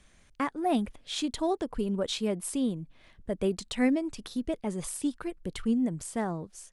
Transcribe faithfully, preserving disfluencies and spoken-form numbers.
At length she told the queen what she had seen, but they determined to keep it as a secret between themselves.